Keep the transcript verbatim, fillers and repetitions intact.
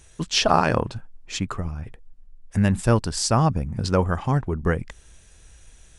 "Little child," she cried, and then fell to sobbing as though her heart would break.